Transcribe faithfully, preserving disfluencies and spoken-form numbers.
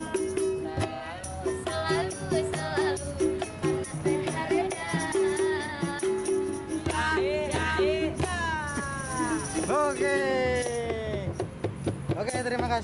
Oke, oke, terima kasih.